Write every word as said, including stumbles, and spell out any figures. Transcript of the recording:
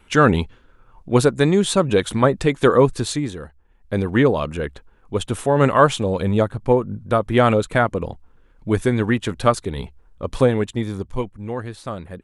journey was that the new subjects might take their oath to Caesar, and the real object was to form an arsenal in Jacopo da Piano's capital, within the reach of Tuscany, a plan which neither the Pope nor his son had